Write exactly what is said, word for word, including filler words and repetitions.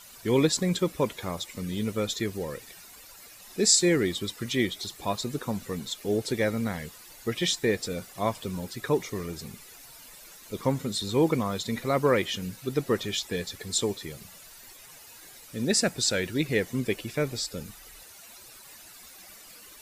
You're listening to a podcast from the University of Warwick. This series was produced as part of the conference All Together Now, British Theatre After Multiculturalism. The conference is organised in collaboration with the British Theatre Consortium. In this episode we hear from Vicky Featherstone.